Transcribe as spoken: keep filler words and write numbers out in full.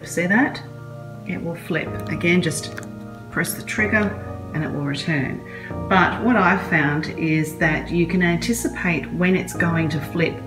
See that? It will flip. Again, just press the trigger and it will return. But what I've found is that you can anticipate when it's going to flip